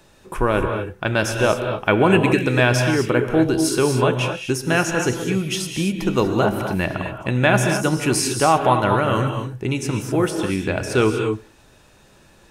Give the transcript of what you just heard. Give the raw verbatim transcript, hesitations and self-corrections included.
Crud, I messed up. I wanted to get the mass here, but I pulled it so much. This mass has a huge speed to the left now. And masses don't just stop on their own. They need some force to do that, so...